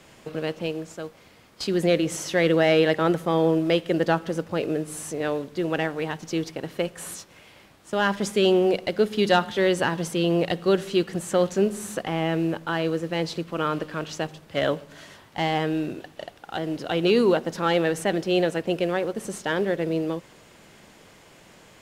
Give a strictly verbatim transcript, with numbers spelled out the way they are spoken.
about things. So she was nearly straight away, like on the phone, making the doctor's appointments, you know, doing whatever we had to do to get it fixed. So after seeing a good few doctors, after seeing a good few consultants, um, I was eventually put on the contraceptive pill. Um, and I knew at the time, I was seventeen, I was like thinking, right, well, this is standard. I mean, most